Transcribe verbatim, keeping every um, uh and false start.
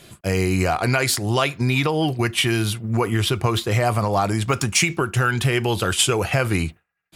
a uh, a nice light needle, which is what you're supposed to have in a lot of these. But the cheaper turntables are so heavy